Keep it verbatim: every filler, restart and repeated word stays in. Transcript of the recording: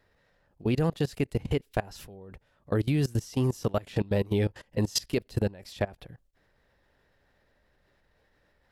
We don't just get to hit fast forward or use the scene selection menu and skip to the next chapter.